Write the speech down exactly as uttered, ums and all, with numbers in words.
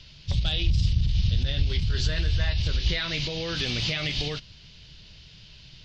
space, and then we presented that to the county board, and the county board